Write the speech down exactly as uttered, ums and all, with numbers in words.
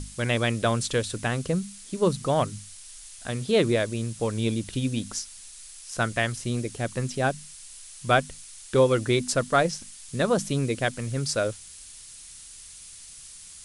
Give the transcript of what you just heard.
When I went downstairs to thank him, he was gone. And here we have been for nearly three weeks, sometimes seeing the captain's yacht, but, to our great surprise, never seeing the captain himself.